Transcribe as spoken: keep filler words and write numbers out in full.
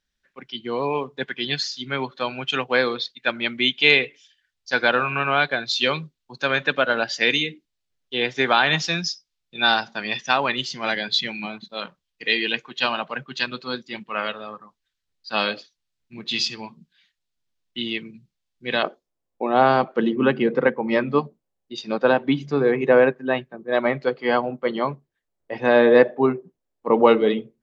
porque yo de pequeño sí me gustaban mucho los juegos y también vi que sacaron una nueva canción justamente para la serie, que es de Evanescence, y nada, también estaba buenísima la canción, man, o sea, increíble, la escuchaba, me la pone escuchando todo el tiempo, la verdad, bro, ¿sabes? Muchísimo. Y mira, una película que yo te recomiendo, y si no te la has visto, debes ir a vértela instantáneamente, es que es un peñón, es la de Deadpool por Wolverine.